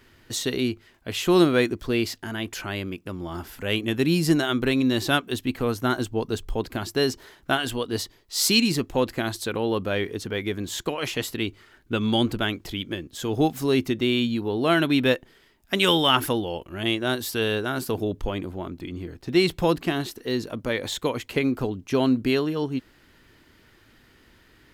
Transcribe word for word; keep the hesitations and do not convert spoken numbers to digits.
the city, I show them about the place, and I try and make them laugh, right? Now, the reason that I'm bringing this up is because that is what this podcast is. That is what this series of podcasts are all about. It's about giving Scottish history the Montebank treatment. So hopefully today you will learn a wee bit and you'll laugh a lot, right? That's the that's the whole point of what I'm doing here. Today's podcast is about a Scottish king called John Balliol. He